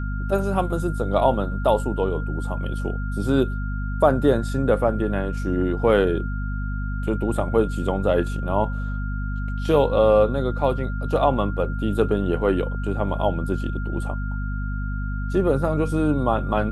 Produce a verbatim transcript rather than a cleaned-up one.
但是他们是整个澳门到处都有赌场没错，只是饭店新的饭店那一区会就赌场会集中在一起，然后就呃那个靠近就澳门本地这边也会有，就是他们澳门自己的赌场，基本上就是蛮蛮